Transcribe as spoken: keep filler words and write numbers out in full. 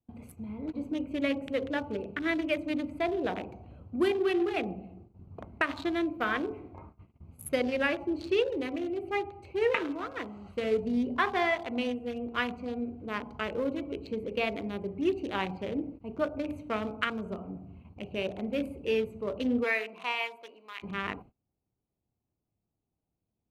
The smell just makes your legs look lovely, and it gets rid of cellulite. Win, win, win. Fashion and fun, cellulite and sheen. I mean, it's like two in one. So the other amazing item that I ordered, which is again another beauty item, I got this from Amazon. Okay, and this is for ingrown hairs that you might have.